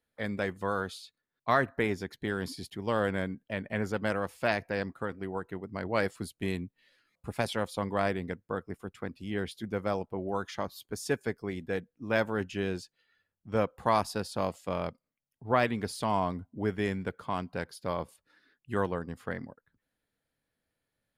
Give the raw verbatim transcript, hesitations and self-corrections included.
and diverse art-based experiences to learn. And, and, and as a matter of fact, I am currently working with my wife, who's been professor of songwriting at Berklee for twenty years, to develop a workshop specifically that leverages the process of uh, writing a song within the context of your learning framework.